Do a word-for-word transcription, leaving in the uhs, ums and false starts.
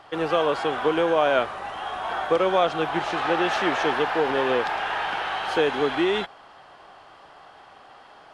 Канізалеса вболіває переважно більшість глядачів, що заповнили цей двобій.